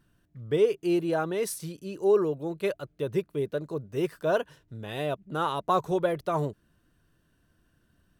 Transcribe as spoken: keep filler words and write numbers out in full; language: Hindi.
बे एरिया में सी ई ओ लोगों के अत्यधिक वेतन को देख कर मैं अपना आपा खो बैठता हूँ।